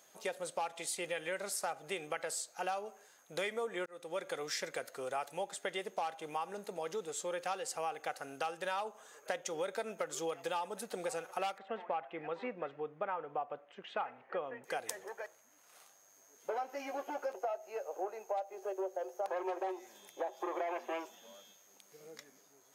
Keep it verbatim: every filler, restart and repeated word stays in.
यथ मज party senior leader Saifuddin बटस अलाव दोयमो लीडर तो वर्कर शिरकत कर अत मौके पे पार्टी मामलन तो मौजूद सूरत हाल हवाले कथन दल दिनाव तत वर्करन पर जोर दिनामुद तम गसन इलाकस मज पार्टी मजीद मजबूत बनाने बापत सुखसान काम करें बवंते ये वसूल कर साथ ये रूलिंग पार्टी से जो सैमसंग या प्रोग्राम में